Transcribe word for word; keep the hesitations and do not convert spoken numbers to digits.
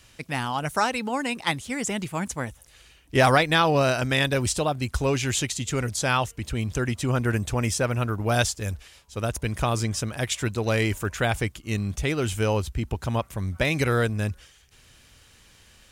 Now on a Friday morning, and here is Andy Farnsworth. Yeah, right now, uh, Amanda, we still have the closure sixty-two hundred south between thirty-two hundred and twenty-seven hundred west, and so that's been causing some extra delay for traffic in Taylorsville as people come up from Bangerter and then